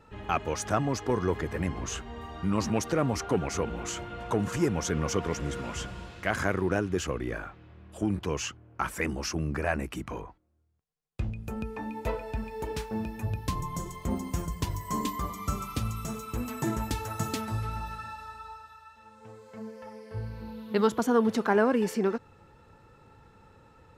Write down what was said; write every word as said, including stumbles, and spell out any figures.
Apostamos por lo que tenemos. Nos mostramos como somos. Confiemos en nosotros mismos. Caja Rural de Soria. Juntos hacemos un gran equipo. Hemos pasado mucho calor y si no...